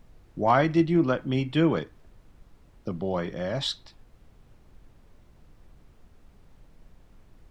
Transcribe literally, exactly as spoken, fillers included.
"Why did you let me do it?" the boy asked.